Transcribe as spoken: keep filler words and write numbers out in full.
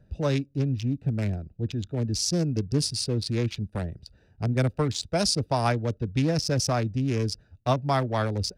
play ng command, which is going to send the disassociation frames. I'm going to first specify what the B S S I D is of my wireless